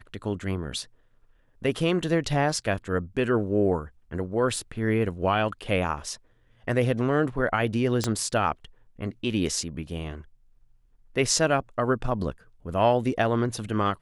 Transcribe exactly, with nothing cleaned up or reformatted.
practical dreamers. They came to their task after a bitter war and a worse period of wild chaos, and they had learned where idealism stopped and idiocy began. They set up a republic with all the elements of democracy